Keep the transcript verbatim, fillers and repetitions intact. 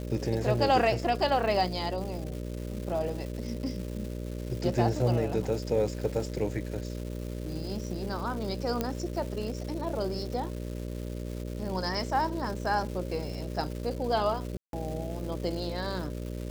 Creo que, lo re, creo que lo regañaron, en, probablemente. ¿Y tú tienes anécdotas todas catastróficas? Sí, sí, no, a mí me quedó una cicatriz en la rodilla en una de esas lanzadas, porque el campo que jugaba no, no tenía